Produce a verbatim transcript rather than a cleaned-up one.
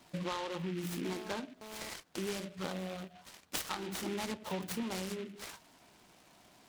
վաուրահույսնեկը և անությունները փորձում էին